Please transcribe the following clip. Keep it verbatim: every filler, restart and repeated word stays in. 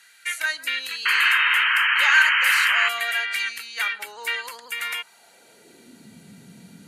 Sai mim e até chora de amor.